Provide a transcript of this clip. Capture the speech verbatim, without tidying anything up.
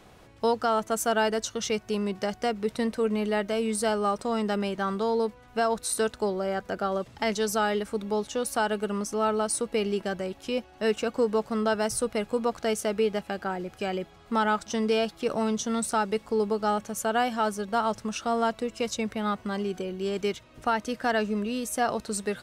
O, Qalatasarayda çıxış etdiyi müddətdə bütün turnirlərdə yüz əlli altı oyunda meydanda olub və otuz dörd qolla yadda qalıb. Əlcəzairli futbolçu sarı-qırmızılarla Superliqada iki, ölkə kubokunda və Superkubokda isə bir dəfə qalib gəlib. Maraq üçün deyək ki, oyunçunun sabiq klubu Qalatasaray hazırda altmış xalla Türkiyə çempionatına liderlik edir. Fatih Qaragümrük isə otuz bir